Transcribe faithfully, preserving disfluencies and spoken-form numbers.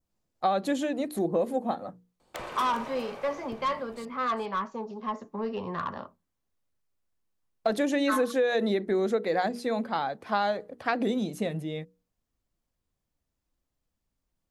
啊，就是你组合付款了。啊，对，但是你单独在他那里拿现金，他是不会给你拿的。啊，就是意思是你比如说给他信用卡，他他给你现金。